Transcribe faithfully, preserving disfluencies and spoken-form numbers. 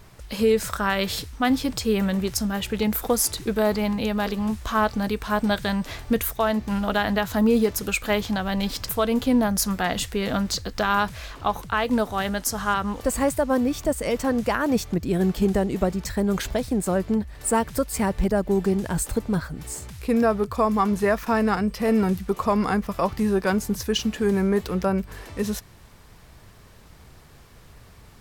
hilfreich, manche Themen, wie zum Beispiel den Frust über den ehemaligen Partner, die Partnerin mit Freunden oder in der Familie zu besprechen, aber nicht vor den Kindern zum Beispiel und da auch eigene Räume zu haben. Das heißt aber nicht, dass Eltern gar nicht mit ihren Kindern über die Trennung sprechen sollten, sagt Sozialpädagogin Astrid Machens. Kinder bekommen, haben sehr feine Antennen und die bekommen einfach auch diese ganzen Zwischentöne mit und dann ist es